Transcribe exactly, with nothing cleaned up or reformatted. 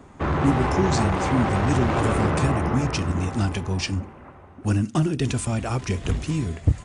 We were cruising through the middle of a volcanic region in the Atlantic Ocean when an unidentified object appeared